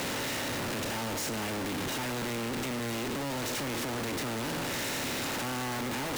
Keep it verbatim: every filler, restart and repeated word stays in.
that Alex and I will be piloting in the O L S twenty-four Daytona. Um, Alex